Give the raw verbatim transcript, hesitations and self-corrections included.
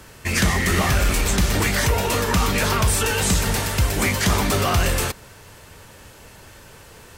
Come alive. We crawl around your houses. We come alive.